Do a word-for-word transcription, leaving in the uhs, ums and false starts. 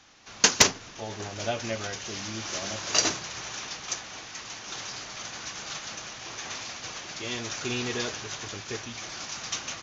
old one that I've never actually used on it. Again, clean it up just because I'm picky.